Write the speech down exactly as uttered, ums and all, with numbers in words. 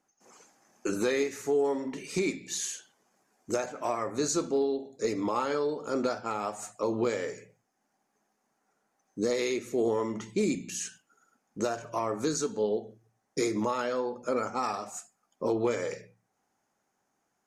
They formed heaps that are visible a mile and a half away. They formed heaps that are visible a mile and a half away.